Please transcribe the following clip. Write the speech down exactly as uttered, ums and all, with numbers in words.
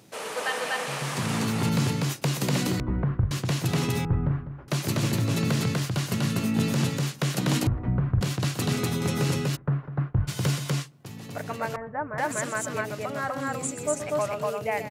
Perkembangan zaman semakin mempengaruhi siklus ekonomi dan